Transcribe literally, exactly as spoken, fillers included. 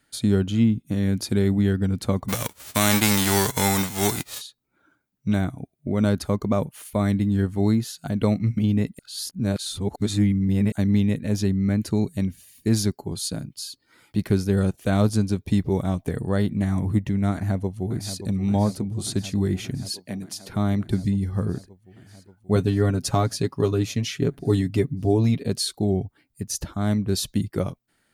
C R G, and today we are going to talk about finding your own voice. Now, when I talk about finding your voice, I don't mean it I mean it as a mental and physical sense, because there are thousands of people out there right now who do not have a voice in multiple situations, and it's time to be heard. Whether you're in a toxic relationship or you get bullied at school, it's time to speak up.